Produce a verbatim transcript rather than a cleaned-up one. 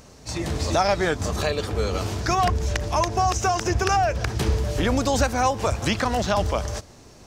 Daar heb je het. Wat gele gebeuren. Kom op, oude bal, stel ons niet teleur. Jullie moeten ons even helpen. Wie kan ons helpen?